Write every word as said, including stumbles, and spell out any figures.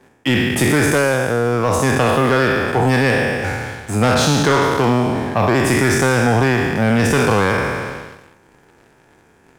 I cyklisté vlastně tam udělali poměrně značný krok k tomu, aby i cyklisté mohli městem projet.